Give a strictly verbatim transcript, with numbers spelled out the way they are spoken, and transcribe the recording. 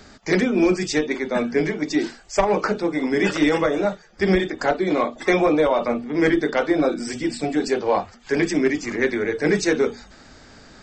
Dendri Munzi Chetikitan, Dendrichi, some Katoki, Meriti Yambaina, the Merit Katina, Tempo Nevatan, Merit Katina, Zigit Sunjo Chetwa, Dendrichi Meriti Radio, Dendrichi.